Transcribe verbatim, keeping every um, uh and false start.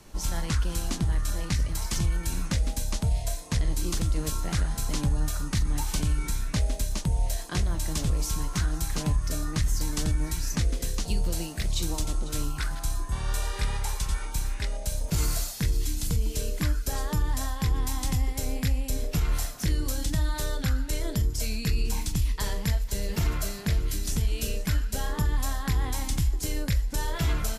It's not a game that I play to entertain you. And if you can do it better, then you're welcome to my fame. I'm not gonna waste my time correcting myths and rumors. You believe what you wanna believe.